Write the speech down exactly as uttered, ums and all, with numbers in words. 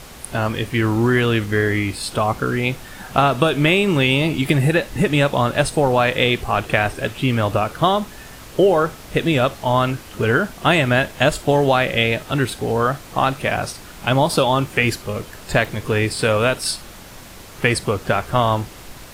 um, if you're really very stalkery. Uh, but mainly, you can hit it, hit me up on S four Y A podcast at gmail dot com or hit me up on Twitter. I am at S four Y A underscore podcast. I'm also on Facebook, technically, so that's facebook dot com